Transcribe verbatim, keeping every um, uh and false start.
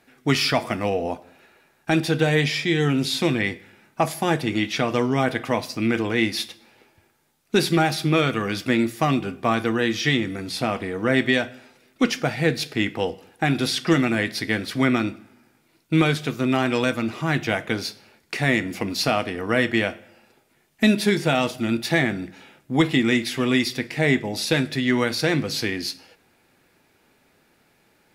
with shock and awe. And today Shia and Sunni are fighting each other right across the Middle East. This mass murder is being funded by the regime in Saudi Arabia, which beheads people and discriminates against women. Most of the nine eleven hijackers came from Saudi Arabia. In two thousand ten, WikiLeaks released a cable sent to U S embassies